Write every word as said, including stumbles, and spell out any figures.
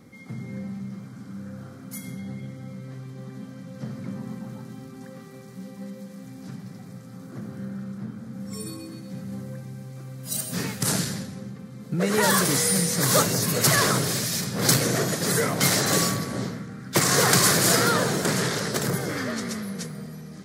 미니언들이 생성되었습니다.